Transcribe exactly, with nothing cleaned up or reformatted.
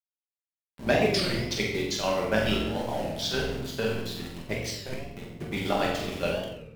Many train tickets are available on certain services expected to be lightly loaded.